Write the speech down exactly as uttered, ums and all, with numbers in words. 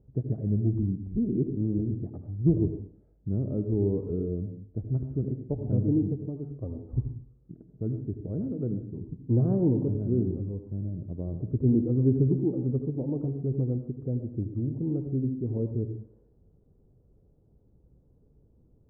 das ist ja eine Mobilität, mhm. das ist ja absurd. Ne? Also, äh, das macht schon echt Bock. Da bin ich jetzt mal gespannt. Soll ich dir spoilern oder nicht so? Nein, um Gottes Willen. Also, nein, nein, aber bitte nicht. Also wir versuchen, also das muss man auch mal ganz, vielleicht mal ganz kurz klären, wir versuchen natürlich hier heute